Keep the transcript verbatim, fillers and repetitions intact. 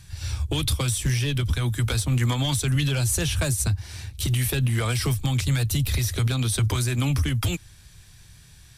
Autre sujet de préoccupation du moment, celui de la sécheresse, qui du fait du réchauffement climatique risque bien de se poser non plus ponctuellement.